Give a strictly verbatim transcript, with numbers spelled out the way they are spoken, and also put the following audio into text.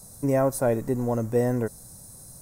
On the outside it didn't want to bend, or